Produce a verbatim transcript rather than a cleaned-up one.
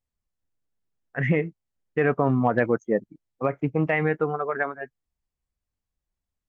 মানে সেরকম মজা করছি আর কি। আবার টিফিন টাইমে তো মনে করো যে আমাদের